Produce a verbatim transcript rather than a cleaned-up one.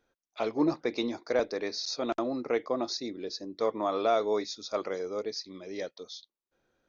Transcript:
Algunos pequeños cráteres son aún reconocibles en torno al lago y sus alrededores inmediatos.